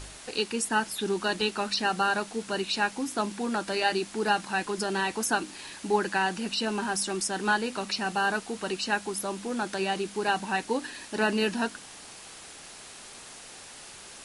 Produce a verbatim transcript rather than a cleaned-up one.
एकैसाथ शुरू गर्ने कक्षा बाह्रको परीक्षाको सम्पूर्ण तयारी पूरा भएको जनाएको छ। बोर्डका अध्यक्ष महाश्रम शर्माले कक्षा बाह्रको परीक्षाको सम्पूर्ण तयारी पूरा भएको र निर्धक